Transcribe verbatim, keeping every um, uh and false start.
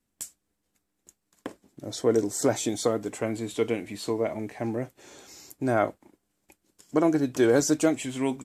I saw a little flash inside the transistor. I don't know if you saw that on camera. Now, what I'm going to do, as the junctions are all